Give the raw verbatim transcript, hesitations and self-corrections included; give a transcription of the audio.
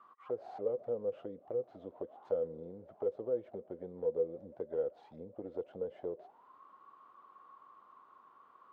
Przez lata naszej pracy z uchodźcami wypracowaliśmy pewien model integracji, który zaczyna się od